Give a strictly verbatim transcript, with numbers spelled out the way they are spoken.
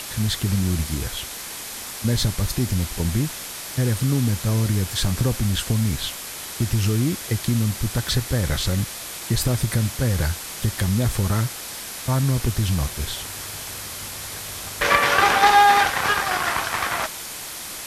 τέχνης και δημιουργίας. Μέσα από αυτή την εκπομπή ερευνούμε τα όρια της ανθρώπινης φωνής και τη ζωή εκείνων που τα ξεπέρασαν και στάθηκαν πέρα και καμιά φορά πάνω από τις νότες.